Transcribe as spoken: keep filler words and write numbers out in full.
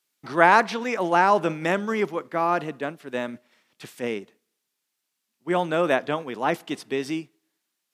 gradually allow the memory of what God had done for them to fade. We all know that, don't we? Life gets busy.